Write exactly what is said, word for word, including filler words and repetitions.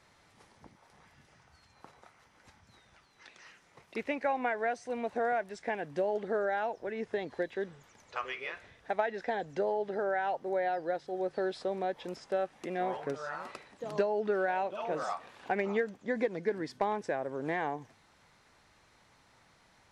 Do you think all my wrestling with her, I've just kind of dulled her out? What do you think, Richard? Tell me again? Have I just kind of dulled her out the way I wrestle with her so much and stuff, you know? Dulled her out? Dulled her out, because, I mean, you're, you're getting a good response out of her now.